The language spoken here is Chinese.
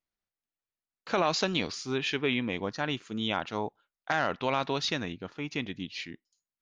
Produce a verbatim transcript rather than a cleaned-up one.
克劳森纽斯是位于美国加利福尼亚州埃尔多拉多县的一个非建制地区。